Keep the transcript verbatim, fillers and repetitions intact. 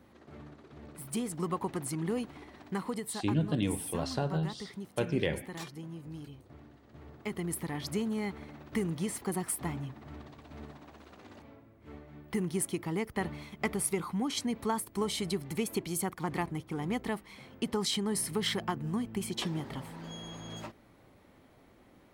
Здесь, глубоко под землей, находится одно из самых богатых нефтяных месторождений в мире. Это месторождение Тенгиз в Казахстане. Тенгизский коллектор – это сверхмощный пласт площадью в двести пятьдесят квадратных километров и толщиной свыше одной тысячи метров.